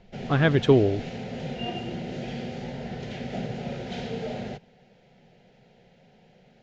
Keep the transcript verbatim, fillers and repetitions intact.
I have it all.